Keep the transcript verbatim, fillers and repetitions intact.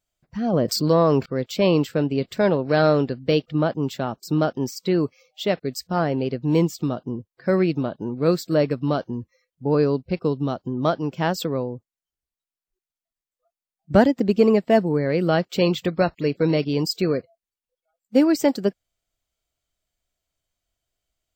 Palates longed for a change from the eternal round of baked mutton chops, mutton stew, shepherd's pie made of minced mutton, curried mutton, roast leg of mutton, boiled pickled mutton, mutton casserole. But at the beginning of February, life changed abruptly for Maggie and Stuart. They were sent to the